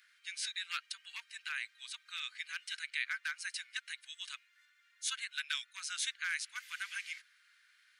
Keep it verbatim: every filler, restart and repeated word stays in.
Nhưng sự điên loạn trong bộ óc thiên tài của Joker khiến hắn trở thành kẻ ác đáng dè chừng nhất thành phố Gotham. Xuất hiện lần đầu qua The Suicide Squad vào năm hai nghìn.